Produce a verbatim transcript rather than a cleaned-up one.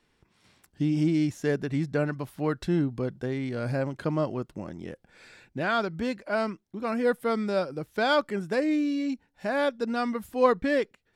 He he said that he's done it before too, but they uh, haven't come up with one yet. Now the big um, we're gonna hear from the the Falcons. They had the number four pick